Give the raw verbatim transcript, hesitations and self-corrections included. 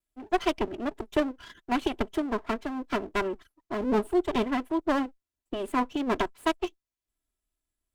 rất hay kiểu bị mất tập trung. Nó chỉ tập trung được khoảng trong khoảng tầm uh, mười phút cho đến hai phút thôi. Thì sau khi mà đọc sách ấy,